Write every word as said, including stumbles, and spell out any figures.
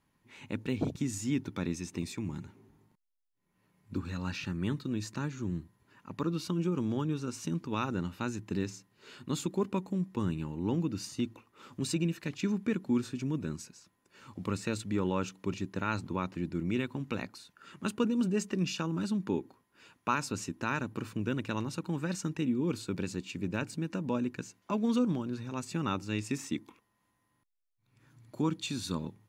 é pré-requisito para a existência humana. Do relaxamento no estágio um, a produção de hormônios acentuada na fase três, nosso corpo acompanha, ao longo do ciclo, um significativo percurso de mudanças. O processo biológico por detrás do ato de dormir é complexo, mas podemos destrinchá-lo mais um pouco. Passo a citar, aprofundando aquela nossa conversa anterior sobre as atividades metabólicas, alguns hormônios relacionados a esse ciclo. Cortisol